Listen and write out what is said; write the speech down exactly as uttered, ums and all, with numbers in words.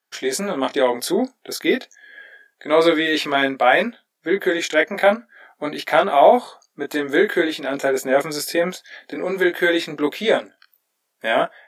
schließen und mache die Augen zu. Das geht. Genauso wie ich mein Bein willkürlich strecken kann. Und ich kann auch mit dem willkürlichen Anteil des Nervensystems den unwillkürlichen blockieren. Ja,